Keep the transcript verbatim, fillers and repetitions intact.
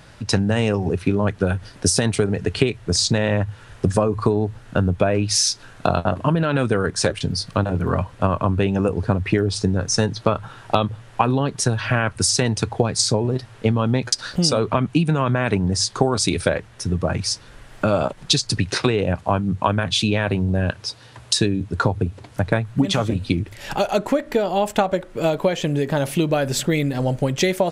to nail, if you like, the the center of the, the kick, the snare, the vocal, and the bass. Uh, I mean, I know there are exceptions. I know there are. Uh, I'm being a little kind of purist in that sense, but um, I like to have the center quite solid in my mix. Hmm. So I'm, even though I'm adding this chorusy effect to the bass, uh, just to be clear, I'm I'm actually adding that to the copy, okay, which I've E Q'd. A, a quick uh, off-topic uh, question that kind of flew by the screen at one point. J F O